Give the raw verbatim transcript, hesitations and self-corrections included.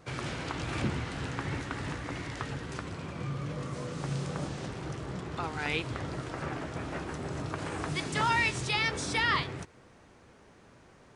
All right. The door is jammed shut!